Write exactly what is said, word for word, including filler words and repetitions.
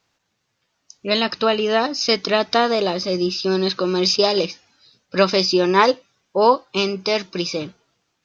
En la actualidad se trata de las ediciones comerciales, profesional o enterprise.